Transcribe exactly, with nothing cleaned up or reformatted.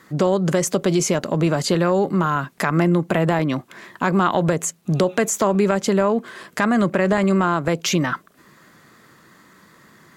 do dvestopäťdesiat obyvateľov má kamennú predajňu. Ak má obec do päťsto obyvateľov, kamennú predajňu má väčšina.